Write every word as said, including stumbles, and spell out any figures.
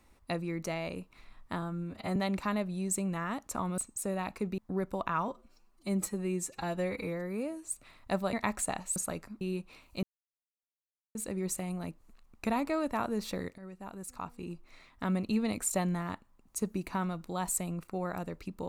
of your day. Um, and then kind of using that to almost, so that could be ripple out into these other areas of like your excess. It's like the of you're saying like, could I go without this shirt or without this coffee? Um, and even extend that to become a blessing for other people.